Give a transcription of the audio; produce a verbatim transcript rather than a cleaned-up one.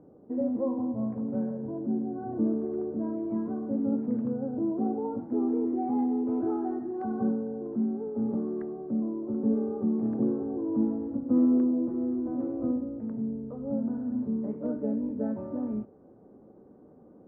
Organização